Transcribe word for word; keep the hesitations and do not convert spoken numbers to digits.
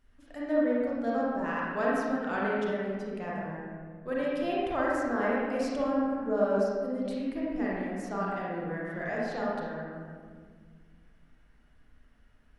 And the wrinkled little bat once went on a journey together. When it came towards night, a storm arose, and the two companions sought everywhere for a shelter.